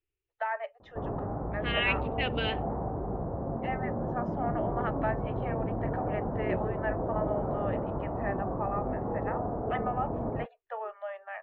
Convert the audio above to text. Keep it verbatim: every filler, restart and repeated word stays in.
Lanetli Çocuk mesela. Ha, kitabı. Evet, sonra onu hatta J K Rowling de kabul etti. Oyunların falan olduğu İngiltere'de falan mesela. Emma Watson bile gitti oyun oyunlarına.